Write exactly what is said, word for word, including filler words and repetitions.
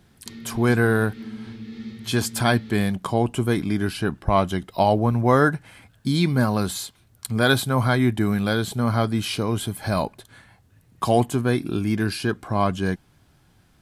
Twitter. Just type in Cultivate Leadership Project, all one word. Email us. Let us know how you're doing. Let us know how these shows have helped. Cultivate Leadership Project